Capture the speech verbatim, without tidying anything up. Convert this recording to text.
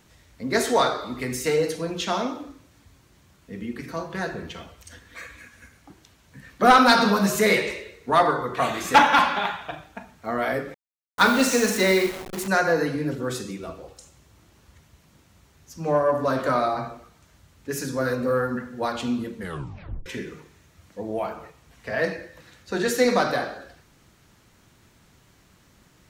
And guess what? You can say it's Wing Chun. Maybe you could call it bad Wing Chun. But I'm not the one to say it. Robert would probably say it. All right? I'm just going to say it's not at a university level. It's more of like a, this is what I learned watching Yip Man two or one. Okay? So just think about that.